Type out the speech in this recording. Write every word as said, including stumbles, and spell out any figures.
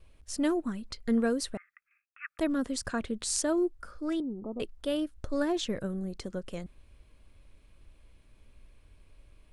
Snow White and Rose Red kept their mother's cottage so clean that it gave pleasure only to look in.